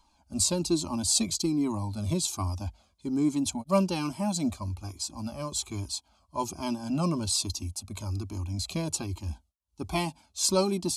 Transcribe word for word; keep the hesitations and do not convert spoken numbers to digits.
and centres on a sixteen-year-old and his father who move into a run-down housing complex on the outskirts of an anonymous city to become the building's caretaker. The pair slowly discover